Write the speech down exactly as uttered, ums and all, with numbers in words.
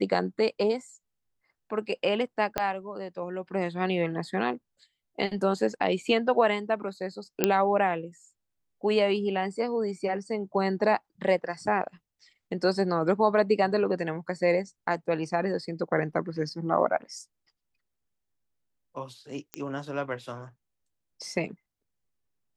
practicante es porque él está a cargo de todos los procesos a nivel nacional. Entonces, hay ciento cuarenta procesos laborales cuya vigilancia judicial se encuentra retrasada. Entonces, nosotros como practicantes lo que tenemos que hacer es actualizar esos ciento cuarenta procesos laborales. Oh, sí, y una sola persona. Sí.